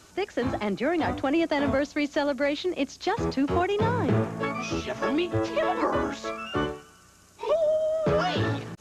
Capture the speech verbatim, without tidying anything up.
Fixins, and during our twentieth anniversary celebration, it's just two forty-nine. Shiver me timbers!